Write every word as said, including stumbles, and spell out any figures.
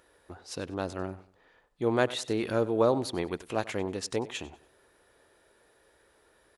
said Mazarin. Your Majesty overwhelms me with flattering distinction.